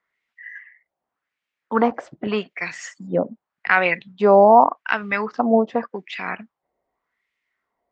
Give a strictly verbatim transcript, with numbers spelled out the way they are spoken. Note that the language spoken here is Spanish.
Una explicación. A ver, yo a mí me gusta mucho escuchar